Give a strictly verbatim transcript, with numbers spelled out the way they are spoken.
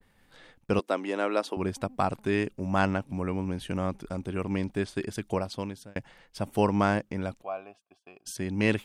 pero también habla sobre esta parte humana, como lo hemos mencionado anteriormente, ese, ese corazón, esa, esa forma en la cual este, se, se emerge